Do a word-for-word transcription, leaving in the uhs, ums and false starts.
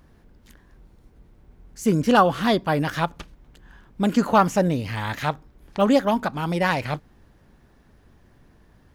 สิ่งที่เราให้ไปนะครับมันคือความเสน่หาครับเราเรียกร้องกลับมาไม่ได้ครับ